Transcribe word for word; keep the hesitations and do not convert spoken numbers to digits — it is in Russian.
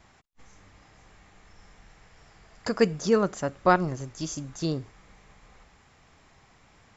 как отделаться от парня за десять день